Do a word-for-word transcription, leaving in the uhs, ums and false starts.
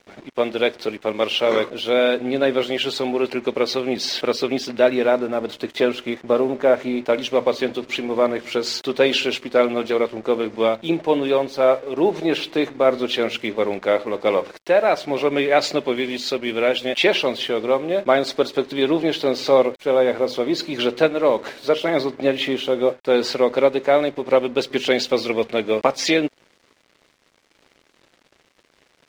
i pan dyrektor, i pan marszałek, że nie najważniejsze są mury, tylko pracownicy. Pracownicy dali radę nawet w tych ciężkich warunkach i ta liczba pacjentów przyjmowanych przez tutejszy szpitalny oddział ratunkowych była imponująca również w tych bardzo ciężkich warunkach lokalowych. Teraz możemy jasno powiedzieć sobie wyraźnie, ciesząc się ogromnie, mając w perspektywie również ten S O R w Przelejach Racławickich, że ten rok, zaczynając od dnia dzisiejszego, to jest rok radykalnej poprawy bezpieczeństwa zdrowotnego pacjentów.